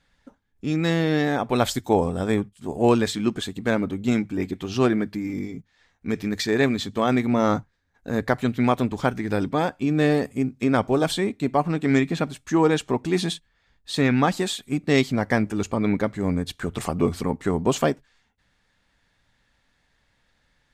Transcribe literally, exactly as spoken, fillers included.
είναι απολαυστικό. Δηλαδή όλες οι λούπες εκεί πέρα με το gameplay και το ζόρι με, τη, με την εξερεύνηση, το άνοιγμα ε, κάποιων τμήματων του χάρτη κτλ. Είναι, είναι, είναι απόλαυση και υπάρχουν και μερικές από τις πιο ωραίες προκλήσεις σε μάχες, είτε έχει να κάνει τέλος πάντων με κάποιον έτσι, πιο τροφαντό εχθρό, πιο boss fight,